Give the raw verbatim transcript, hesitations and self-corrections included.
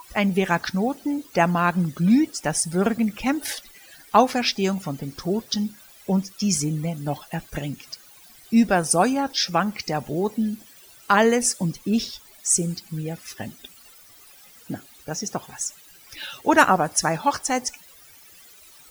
ein wirrer Knoten, der Magen glüht, das Würgen kämpft, Auferstehung von den Toten und die Sinne noch ertrinkt. Übersäuert schwankt der Boden, alles und ich sind mir fremd. Na, das ist doch was. Oder aber zwei Hochzeits